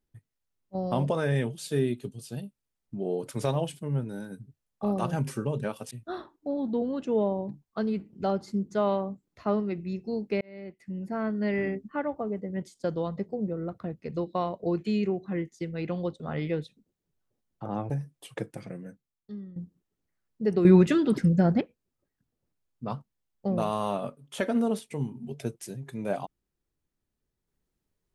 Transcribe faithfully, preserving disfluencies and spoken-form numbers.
어, 다음번에 혹시 그 뭐지? 뭐 등산하고 싶으면은 아, 나 어, 그냥 불러. 내가 가지. 어, 너무 좋아. 아니, 나 진짜 다음에 미국에 등산을 음. 하러 가게 되면 진짜 너한테 꼭 연락할게. 너가 어디로 갈지 막 이런 거 좀 알려줘. 아, 그래? 좋겠다, 그러면. 음. 근데 너 요즘도 등산해? 나? 어. 나 최근 들어서 좀 못했지. 근데